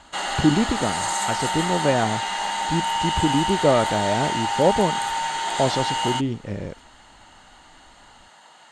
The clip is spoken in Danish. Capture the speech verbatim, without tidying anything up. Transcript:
politikere. Altså det må være de, de politikere, der er i et forbund, og så selvfølgelig øh,